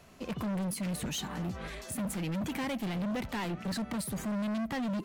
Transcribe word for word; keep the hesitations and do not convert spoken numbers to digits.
e convenzioni sociali, senza dimenticare che la libertà è il presupposto fondamentale di